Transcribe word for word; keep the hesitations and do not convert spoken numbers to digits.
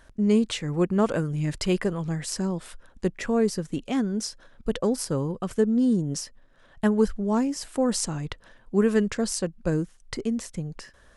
Nature would not only have taken on herself the choice of the ends, but also of the means, and with wise foresight would have entrusted both to instinct.